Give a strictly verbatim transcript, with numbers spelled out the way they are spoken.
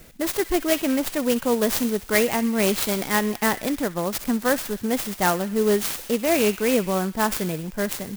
Mister Pickwick and Mister Winkle listened with great admiration, and at intervals conversed with Missus Dowler, who was a very agreeable and fascinating person.